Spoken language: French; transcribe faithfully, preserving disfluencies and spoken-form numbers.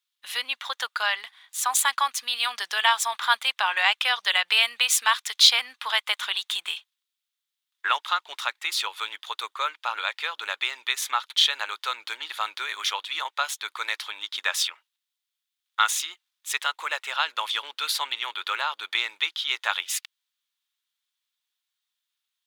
Venu protocole, cent cinquante millions de dollars empruntés par le hacker de la B N B Smart Chain pourraient être liquidés. L'emprunt contracté sur Venu Protocol par le hacker de la B N B Smart Chain à l'automne deux mille vingt-deux est aujourd'hui en passe de connaître une liquidation. Ainsi, c'est un collatéral d'environ deux cents millions de dollars de B N B qui est à risque.